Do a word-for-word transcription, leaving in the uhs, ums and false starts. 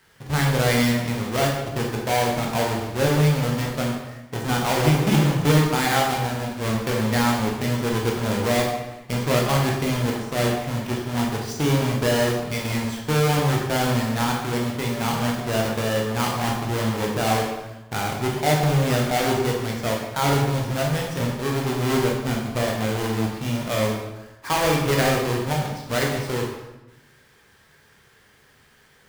The time that I am in a rush because the ball is not always rolling, momentum is not always being built. I have moments where I'm feeling down, where things are a little bit more rough. And so I understand what it's like to just want to stay in bed and, and scroll on your phone and not do anything, not want to get out of bed, not want to go and work out, uh, which ultimately I've always get myself out of these moments, and over the years I've kind of developed my little routine of how I get out of those moments, right? And so